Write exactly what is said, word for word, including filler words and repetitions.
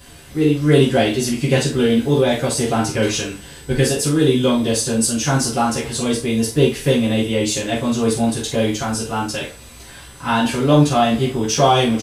really, really great is if you could get a balloon all the way across the Atlantic Ocean, because it's a really long distance, and transatlantic has always been this big thing in aviation. Everyone's always wanted to go transatlantic. And for a long time, people would try and would